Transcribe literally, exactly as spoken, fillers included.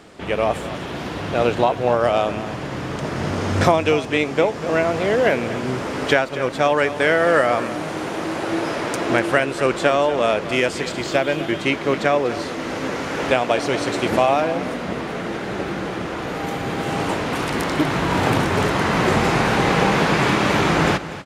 Get off. Now there's a lot more um, condos being built around here, and Jasmine Hotel right there. Um, my friend's hotel, uh, D S sixty-seven Boutique Hotel, is down by Soi sixty-five.